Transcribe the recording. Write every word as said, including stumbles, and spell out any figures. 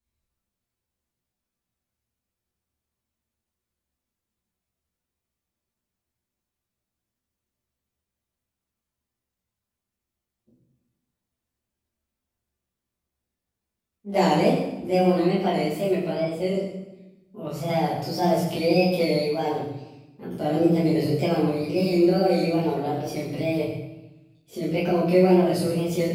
Dale, de una me parece, me parece, o sea, tú sabes que, que igual, para mí también es un tema muy lindo y bueno, hablarlo siempre, siempre como que bueno, resurgen ciertas